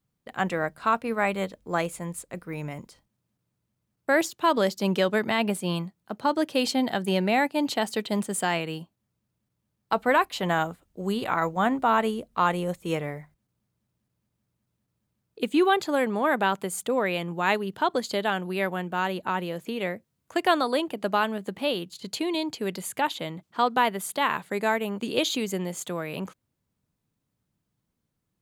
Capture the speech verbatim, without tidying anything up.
under a copyrighted license agreement. First published in Gilbert Magazine, a publication of the American Chesterton Society. A production of We Are One Body Audio Theater. If you want to learn more about this story and why we published it on We Are One Body Audio Theater, click on the link at the bottom of the page to tune in to a discussion held by the staff regarding the issues in this story, including